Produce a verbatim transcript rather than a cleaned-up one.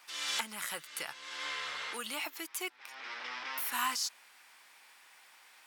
أنا خذته ولعبتك فاش